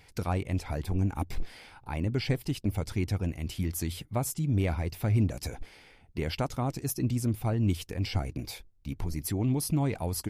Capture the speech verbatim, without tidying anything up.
drei Enthaltungen ab. Eine Beschäftigtenvertreterin enthielt sich, was die Mehrheit verhinderte. Der Stadtrat ist in diesem Fall nicht entscheidend. Die Position muss neu ausgeschrieben